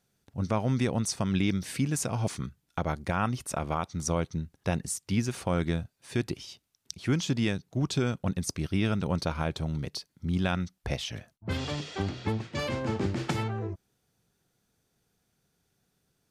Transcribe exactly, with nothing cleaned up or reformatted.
und warum wir uns vom Leben vieles erhoffen, aber gar nichts erwarten sollten, dann ist diese Folge für dich. Ich wünsche dir gute und inspirierende Unterhaltung mit Milan Peschel.